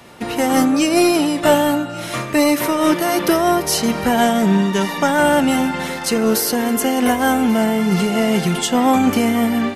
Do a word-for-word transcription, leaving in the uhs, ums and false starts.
片一半，被附带多期盼的画面，就算再浪漫也有终点。